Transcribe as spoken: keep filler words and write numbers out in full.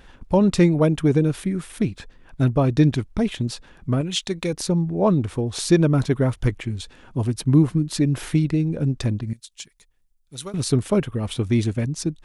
Ponting went within a few feet, and by dint of patience managed to get some wonderful cinematograph pictures of its movements in feeding and tending its chick, as well as some photographs of these events at